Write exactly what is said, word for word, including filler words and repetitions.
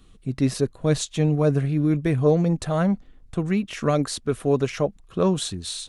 It is a question whether he will be home in time to reach Rugg's before the shop closes.